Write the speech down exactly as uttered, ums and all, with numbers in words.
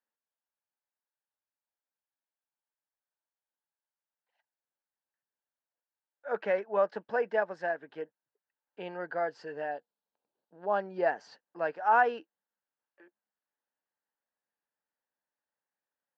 Okay, well, to play devil's advocate in regards to that, one, yes. Like I